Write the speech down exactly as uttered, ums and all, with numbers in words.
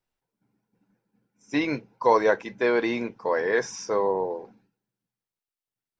cinco, de aquí te brinco. ¡ eso!